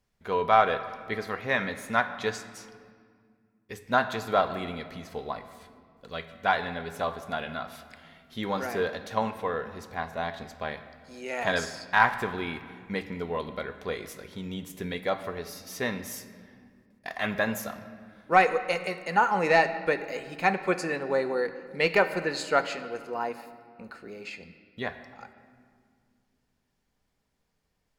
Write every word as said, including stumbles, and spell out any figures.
go about it, because for him it's not just it's not just about leading a peaceful life. Like that in and of itself is not enough. He wants right. to atone for his past actions by yes. kind of actively making the world a better place. Like he needs to make up for his sins and then some. Right, and, and not only that, but he kind of puts it in a way where make up for the destruction with life and creation. Yeah.